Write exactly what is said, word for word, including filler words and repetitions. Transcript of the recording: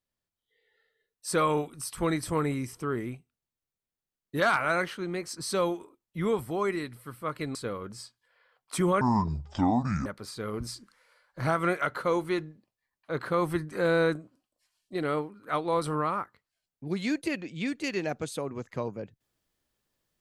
So it's twenty twenty-three. Yeah, that actually makes... So you avoided for fucking episodes, two hundred thirty episodes, having a, a COVID, a COVID, uh, you know, Outlaws of Rock. Well, you did, you did an episode with COVID.